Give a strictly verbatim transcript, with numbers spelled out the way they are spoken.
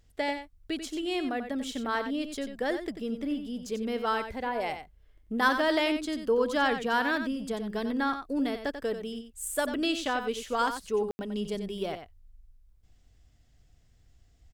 तै पिछलियें मर्दमशमारियें च गलत गिनतरी गी जिम्मेवार ठर्हाया ऐ, नागालैंड च दो ज्हार ञारां दी जनगणना हुनै तक्कर दी सभनें शा विश्वास जोग मन्नी जंदी ऐ।